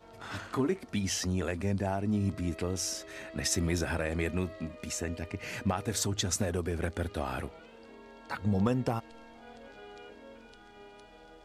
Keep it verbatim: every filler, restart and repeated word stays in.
Kolik písní legendárních Beatles, než si my zahrajeme jednu píseň taky, máte v současné době v repertoáru? Tak momentálně